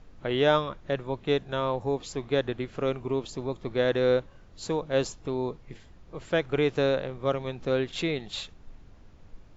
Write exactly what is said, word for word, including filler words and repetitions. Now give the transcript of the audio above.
A young advocate now hopes to get the different groups to work together so as to effect greater environmental change.